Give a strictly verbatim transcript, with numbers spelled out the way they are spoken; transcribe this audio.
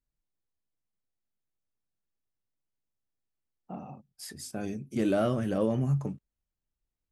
Ah, sí, está bien. ¿Y helado? ¿Helado vamos a comprar?